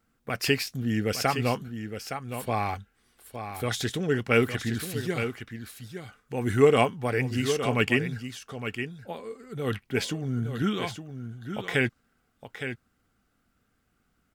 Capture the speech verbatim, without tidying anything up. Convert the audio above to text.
var teksten, vi var, var sammen teksten, om, vi var sammen om fra, fra første Thessalonikerbrevet kapitel fire, kapitel fire, hvor vi hørte om, hvordan Jesus kommer igen, hvordan Jesus kommer igen, og når bastunen lyder, lyder, og kalder og kalder